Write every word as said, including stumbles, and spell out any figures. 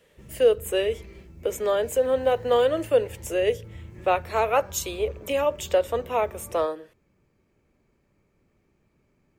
neunzehnhundertvierzig bis neunzehnhundertneunundfünfzig war Karatschi die Hauptstadt von Pakistan.